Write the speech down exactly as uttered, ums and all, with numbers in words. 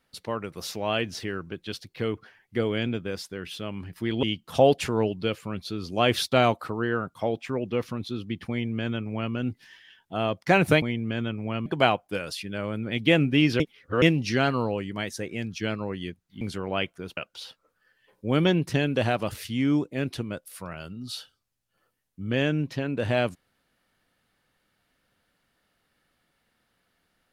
as part of the slides here, but just to go, go into this, there's some, if we look at cultural differences, lifestyle, career, and cultural differences between men and women, uh, kind of thing between men and women. Think about this, you know, and again, these are in general, you might say in general, you, things are like this. Women tend to have a few intimate friends. Men tend to have